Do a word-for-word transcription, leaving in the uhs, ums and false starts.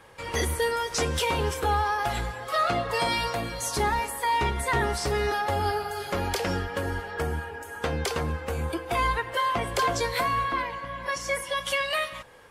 This is what you came for. Nothing, strikes every time she moves. And everybody's watching her, but she's looking at